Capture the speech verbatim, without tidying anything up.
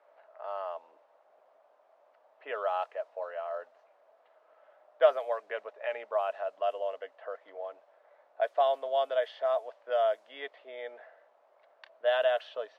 um, Peter Rock at four yards. Doesn't work good with any broadhead, let alone a big turkey one. I found the one that I shot with the guillotine. That actually